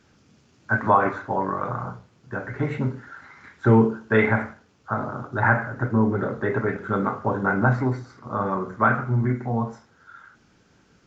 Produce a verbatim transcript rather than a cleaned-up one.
advice for uh, the application. So they have uh, they have at the moment a database of forty-nine vessels uh, with write-up reports.